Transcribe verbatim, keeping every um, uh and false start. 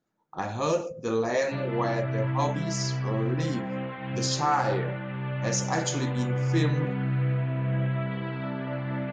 I heard the land where the Hobbits live, the Shire, has actually been filmed.